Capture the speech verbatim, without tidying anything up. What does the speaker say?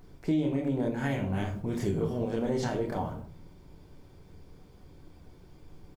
พี่ยังไม่มีเงินให้หรอกนะมือถือก็คงจะไม่ได้ใช้ไปก่อน